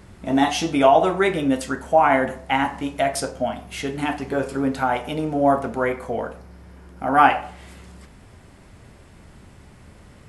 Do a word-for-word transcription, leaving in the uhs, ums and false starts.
And that should be all the rigging that's required at the exit point. You shouldn't have to go through and tie any more of the brake cord. All right.